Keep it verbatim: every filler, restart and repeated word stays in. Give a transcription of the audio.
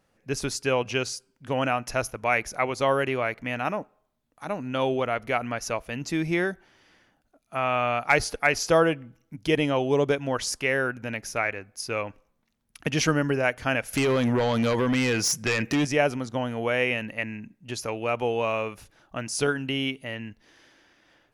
this was still just going out and test the bikes. I was already like, man, I don't, I don't know what I've gotten myself into here. Uh, I, st- I started getting a little bit more scared than excited. So I just remember that kind of feeling rolling over me as the enthusiasm was going away and, and just a level of uncertainty. And